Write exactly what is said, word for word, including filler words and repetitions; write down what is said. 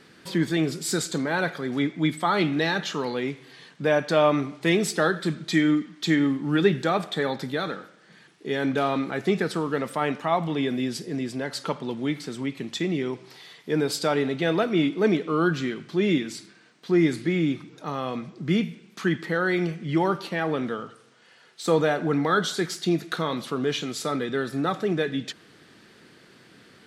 through things systematically, we, we find naturally that um, things start to, to, to really dovetail together. And um, I think that's what we're going to find probably in these in these next couple of weeks as we continue in this study. And again, let me let me urge you, please, please be um, be preparing your calendar so that when March sixteenth comes for Mission Sunday, there's nothing that determines